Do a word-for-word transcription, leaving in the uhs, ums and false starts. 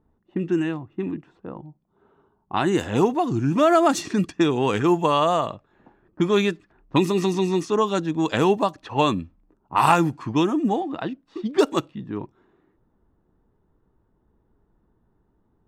힘드네요. 힘을 주세요. 아니 애호박 얼마나 맛있는데요. 애호박 그거 이게 덩성성성성 썰어가지고 애호박 전 아유 그거는 뭐 아주 기가 막히죠.